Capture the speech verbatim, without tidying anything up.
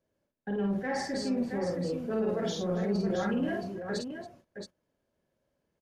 En el cas que s'informi que la persona és idònia, es